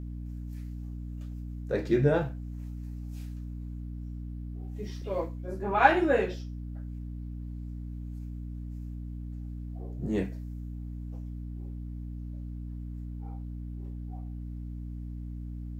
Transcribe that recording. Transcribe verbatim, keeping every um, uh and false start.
Таки да. Ты что, разговариваешь? Нет.